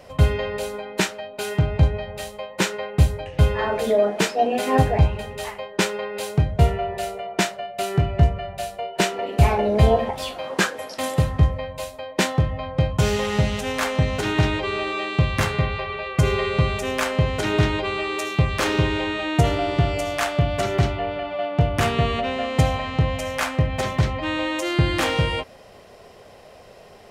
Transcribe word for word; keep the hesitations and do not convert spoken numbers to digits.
I'll be representing our brand. And the new festival.